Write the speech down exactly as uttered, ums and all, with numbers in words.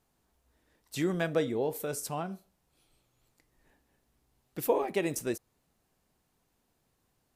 Do you remember your first time? Before I get into this,